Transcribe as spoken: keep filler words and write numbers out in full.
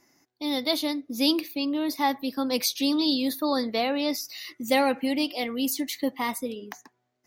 In addition, zinc fingers have become extremely useful in various therapeutic and research capacities.